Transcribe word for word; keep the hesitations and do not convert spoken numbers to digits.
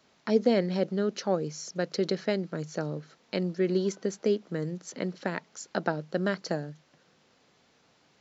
I then had no choice but to defend myself and release the statements and facts about the matter.